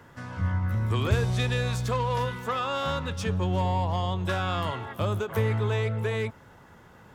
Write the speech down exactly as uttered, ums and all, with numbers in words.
The legend is told from the Chippewa on down of the big lake they